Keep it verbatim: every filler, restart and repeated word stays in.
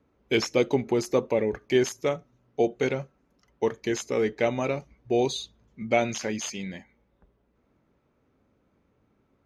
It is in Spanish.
Está compuesta para orquesta, ópera, orquesta de cámara, voz, danza y cine.